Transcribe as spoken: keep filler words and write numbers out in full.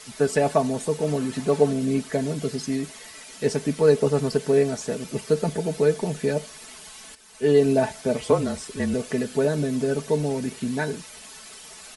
usted sea famoso como Luisito Comunica, ¿no? Entonces sí, ese tipo de cosas no se pueden hacer. Usted tampoco puede confiar en las personas, en lo que le puedan vender como original.